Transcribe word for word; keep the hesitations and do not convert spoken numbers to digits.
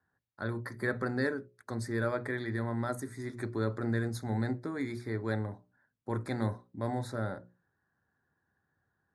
Algo que quería aprender, consideraba que era el idioma más difícil que podía aprender en su momento y dije, bueno, ¿por qué no? Vamos a,